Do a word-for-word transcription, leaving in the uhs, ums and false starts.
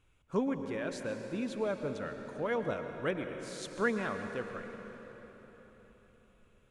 Who would guess that these weapons are coiled up, ready to spring out at their prey?